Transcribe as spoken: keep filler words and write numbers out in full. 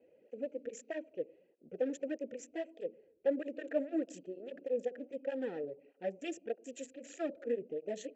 В этой приставке, потому что в этой приставке там были только мультики и некоторые закрытые каналы, а здесь практически все открытое, даже